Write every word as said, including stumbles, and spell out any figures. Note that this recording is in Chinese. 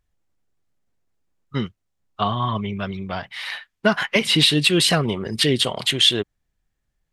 嗯，哦，明白明白。那哎，诶其实就像你们这种，就是